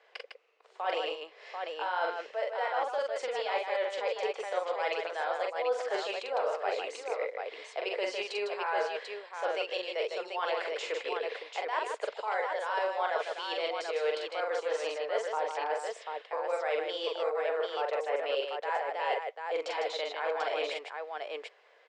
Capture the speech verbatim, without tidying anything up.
funny. Funny. Um, but that also, to me, I kind of tried to take the silver lining from that. I was like, well, it's because you do have a fighting spirit, and because you do have something in you that you want to contribute. And that's the part that I want to feed into, and whoever's listening to this podcast, or wherever I meet, or whatever projects I make, that that intention, I want to.